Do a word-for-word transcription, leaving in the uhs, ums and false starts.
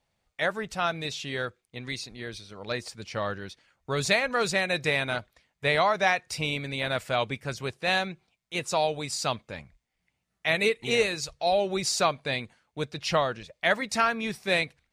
every time this year, in recent years, as it relates to the Chargers. Roseanne, Roseannadanna, they are that team in the N F L because with them, it's always something. And it yeah. is always something with the Chargers. Every time you think